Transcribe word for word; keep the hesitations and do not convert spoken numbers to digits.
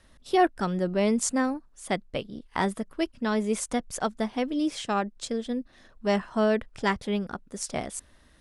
Here come the bairns now, said Peggy, as the quick, noisy steps of the heavily shod children were heard clattering up the stairs.